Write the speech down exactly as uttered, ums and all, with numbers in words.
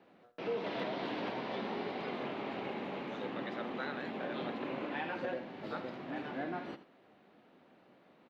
Pakai sarung tangan aja, enak. Enak.